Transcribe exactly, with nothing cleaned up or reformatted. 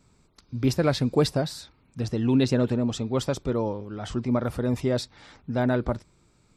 ¿Viste las encuestas? Desde el lunes ya no tenemos encuestas, pero las últimas referencias dan al partido